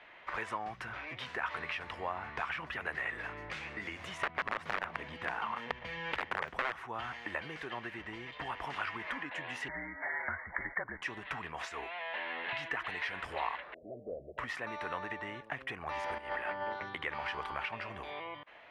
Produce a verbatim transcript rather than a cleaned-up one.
présente Guitar Connection trois par Jean-Pierre Danel. Les dix-sept standards de guitare. Pour la première fois, la méthode en D V D pour apprendre à jouer tous les tubes du C D, ainsi que les tablatures de tous les morceaux. Guitar Connection trois, plus la méthode en D V D actuellement disponible. Également chez votre marchand de journaux.